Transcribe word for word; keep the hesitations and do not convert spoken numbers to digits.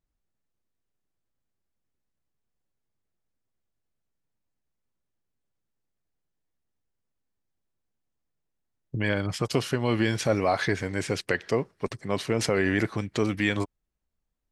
Mira, nosotros fuimos bien salvajes en ese aspecto, porque nos fuimos a vivir juntos bien